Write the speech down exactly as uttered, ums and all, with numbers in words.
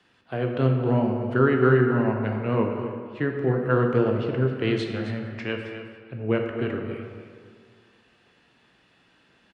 I have done wrong, very, very wrong, I know. Here poor Arabella hid her face in her handkerchief and wept bitterly.